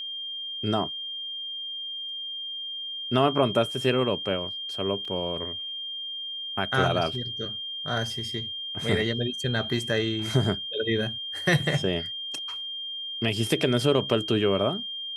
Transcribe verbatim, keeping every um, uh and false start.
No, no me preguntaste si era europeo, solo por Ah, no es aclarar. cierto. Ah, sí, sí. Mira, ya me diste una pista ahí perdida. Sí. Me dijiste que no es europeo el tuyo, ¿verdad?